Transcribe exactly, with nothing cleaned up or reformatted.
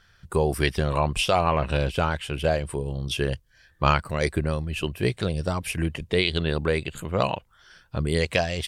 COVID een rampzalige zaak zou zijn voor onze macro-economische ontwikkeling. Het absolute tegendeel bleek het geval. Amerika is